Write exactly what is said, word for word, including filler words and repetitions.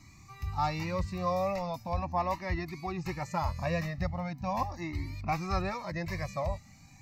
Aí o senhor, o doutor nos falou que a gente pode se casar. Aí a gente aproveitou e graças a Deus a gente casou.